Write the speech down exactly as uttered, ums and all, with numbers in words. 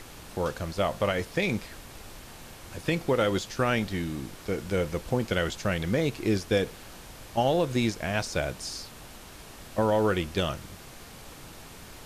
before it comes out. But I think, I think what I was trying to, the, the, the point that I was trying to make is that all of these assets are already done.